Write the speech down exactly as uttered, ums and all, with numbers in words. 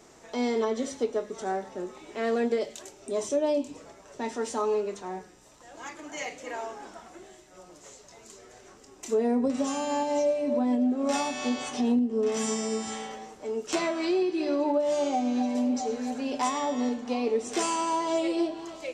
And I just picked up guitar, and I learned it yesterday. It's my first song on guitar. Knock 'em dead, kiddo. Where was I when the rockets came to life and carried you away into the alligator sky?